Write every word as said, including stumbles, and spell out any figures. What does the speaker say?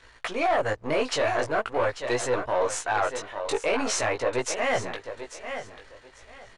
Clear that nature has not worked this impulse out to any sight of its end.